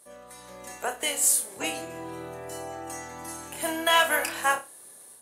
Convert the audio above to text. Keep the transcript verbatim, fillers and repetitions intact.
But this we can never happen.